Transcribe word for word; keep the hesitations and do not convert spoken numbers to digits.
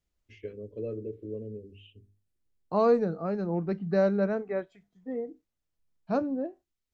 Yani o kadar bile kullanamıyormuşsun. Aynen aynen, oradaki değerler hem gerçekçi değil hem de